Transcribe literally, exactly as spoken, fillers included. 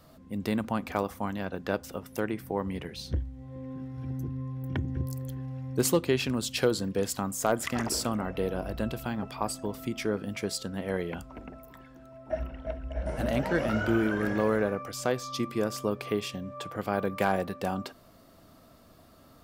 in Dana Point, California at a depth of thirty-four meters. This location was chosen based on side-scan sonar data identifying a possible feature of interest in the area. An anchor and buoy were lowered at a precise G P S location to provide a guide down to